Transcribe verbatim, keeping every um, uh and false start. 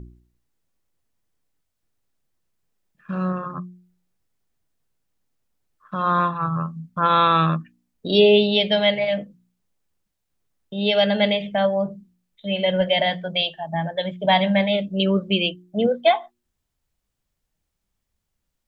हाँ हाँ हाँ हाँ। ये ये तो मैंने, ये वाला मैंने इसका वो ट्रेलर वगैरह तो देखा था, मतलब इसके बारे में मैंने न्यूज भी देखी, न्यूज क्या।